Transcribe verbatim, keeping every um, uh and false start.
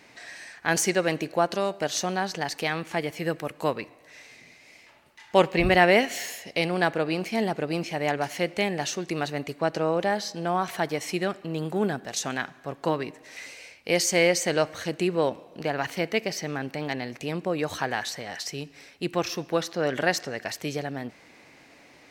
Han sido veinticuatro personas las que han fallecido por COVID. Por primera vez en una provincia, en la provincia de Albacete, en las últimas veinticuatro horas no ha fallecido ninguna persona por COVID. Ese es el objetivo de Albacete, que se mantenga en el tiempo y ojalá sea así, y por supuesto del resto de Castilla-La Mancha.